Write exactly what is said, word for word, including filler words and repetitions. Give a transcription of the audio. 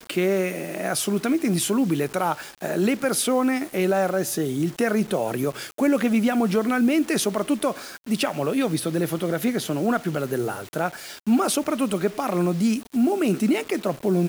che è assolutamente indissolubile tra eh, le persone e la R S I, il territorio, quello che viviamo giornalmente e soprattutto, diciamolo, io ho visto delle fotografie che sono una più bella dell'altra, ma soprattutto che parlano di momenti neanche troppo lontani